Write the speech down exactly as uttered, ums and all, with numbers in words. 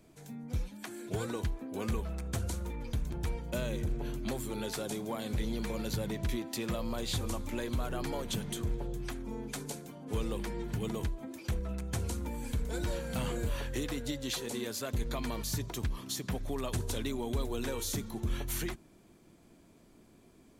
Wallow, wallow. Hey, movie unaweza rewind, nyimbo unaweza repeat, ila maisha una play mara moja tu. Wallow, wallow. Uh, hili jiji sheria zake kama msitu, usipokula utaliwa wewe leo siku free.